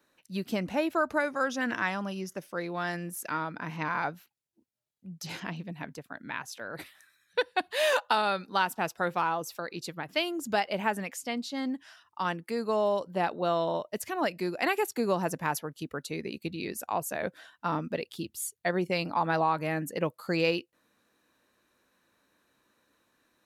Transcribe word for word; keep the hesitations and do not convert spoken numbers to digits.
You can pay for a pro version. I only use the free ones. Um, I have, I even have different master um, LastPass profiles for each of my things, but it has an extension on Google that will, it's kind of like Google. And I guess Google has a password keeper too that you could use also. Um, but it keeps everything, all my logins. It'll create